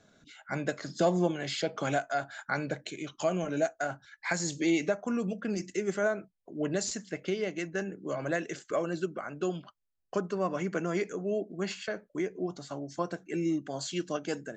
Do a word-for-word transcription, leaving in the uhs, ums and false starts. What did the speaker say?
عندك ذره من الشك ولا لا، عندك ايقان ولا لا، حاسس بايه، ده كله ممكن يتقري فعلا. والناس الذكيه جدا وعملاء الاف بي او والناس دول عندهم قدره رهيبه ان هو يقروا وشك ويقروا تصرفاتك البسيطه جدا.